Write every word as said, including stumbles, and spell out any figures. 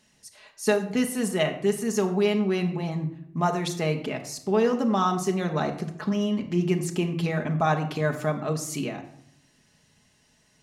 So this is it. This is a win-win-win Mother's Day gift. Spoil the moms in your life with clean vegan skincare and body care from Osea.